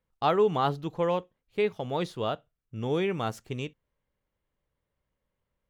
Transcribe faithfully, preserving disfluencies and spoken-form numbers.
আৰু মাজডোখৰত সেই সময়ছোৱাত নৈৰ মাজখিনিত